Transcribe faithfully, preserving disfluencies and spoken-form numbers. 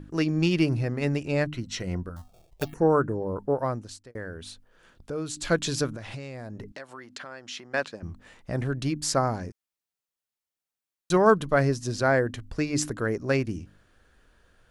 meeting him in the antechamber, the corridor, or on the stairs. Those touches of the hand every time she met him, and her deep sighs. Absorbed by his desire to please the great lady,